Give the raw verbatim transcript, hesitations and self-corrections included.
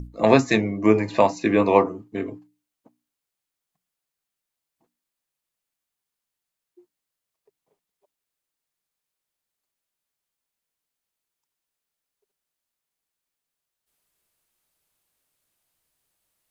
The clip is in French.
En vrai, c'était une bonne expérience, c'était bien drôle, mais bon.